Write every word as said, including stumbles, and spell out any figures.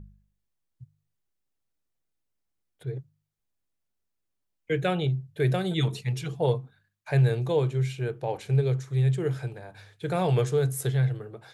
对。就是当你对当你有钱之后，还能够就是保持那个初心，就是很难。就刚刚我们说的慈善什么什么，